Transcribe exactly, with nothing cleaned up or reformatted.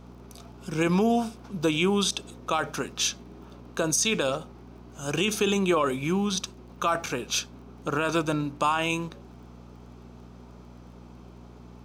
Remove the used cartridge. Consider refilling your used cartridge rather than buying